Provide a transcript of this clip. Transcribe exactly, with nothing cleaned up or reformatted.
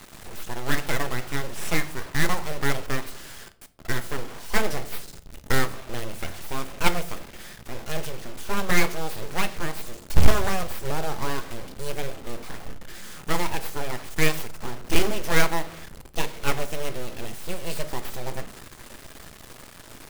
for the retail they can see for adult and baby boots uh, from hundreds of manufacturers, everything from engine control modules and brake parts to tail lamps, motor oil, and even e-power. Whether it's for your classic or daily driver, get everything you need in a few easy clicks delivered